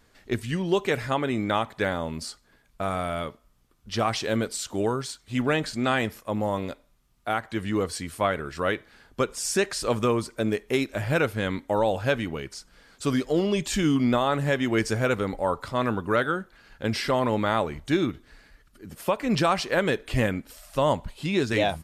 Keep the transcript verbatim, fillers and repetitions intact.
If you look at how many knockdowns uh, Josh Emmett scores, he ranks ninth among active U F C fighters, right? But six of those and the eight ahead of him are all heavyweights. So the only two non-heavyweights ahead of him are Conor McGregor and Sean O'Malley. Dude, fucking Josh Emmett can thump. He is a yeah.